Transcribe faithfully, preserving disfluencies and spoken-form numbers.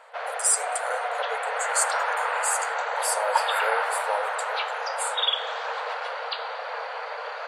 At the same time, public interest increased. The size of various volunteer groups.